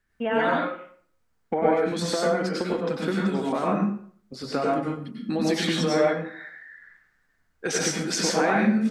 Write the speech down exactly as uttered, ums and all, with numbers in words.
Ja. Boah, ich muss sagen, es kommt auf den Film drauf an. Also da muss ich schon sagen, es gibt so einen